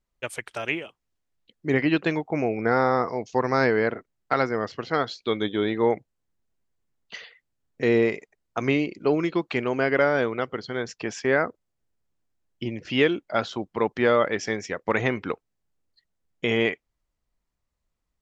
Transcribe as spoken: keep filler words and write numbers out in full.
te afectaría. Mira que yo tengo como una o, forma de ver a las demás personas, donde yo digo, eh, a mí lo único que no me agrada de una persona es que sea infiel a su propia esencia. Por ejemplo, eh,